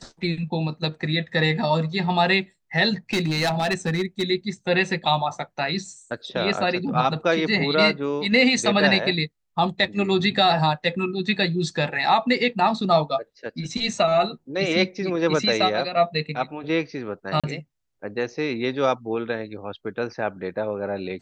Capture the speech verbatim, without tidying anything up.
Protein को मतलब create करेगा, और ये हमारे हेल्थ के लिए या हमारे शरीर के लिए किस तरह से काम आ सकता है, इस अच्छा ये सारी अच्छा, तो जो मतलब आपका ये चीजें हैं, पूरा ये जो इन्हें ही डेटा समझने के है। लिए हम जी जी टेक्नोलॉजी जी। का हाँ टेक्नोलॉजी का यूज कर रहे हैं। आपने एक नाम सुना होगा, अच्छा अच्छा। इसी साल नहीं, इसी एक चीज मुझे इसी बताइए साल आप। अगर आप देखेंगे। आप मुझे एक चीज हाँ बताएंगे, जी। जैसे ये जो आप बोल रहे हैं कि हॉस्पिटल से आप डेटा वगैरह ले